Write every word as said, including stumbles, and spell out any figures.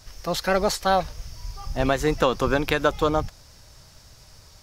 Então os caras gostavam. É, mas então, eu tô vendo que é da tua natureza.